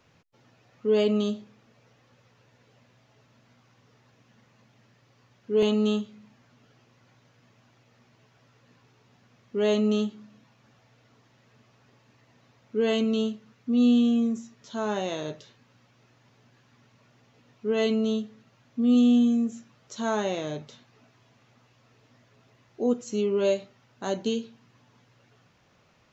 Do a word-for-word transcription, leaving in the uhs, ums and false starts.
rẹni rẹni rẹni rẹni means tired. Rẹni means tired. Ó ti rẹ Adé.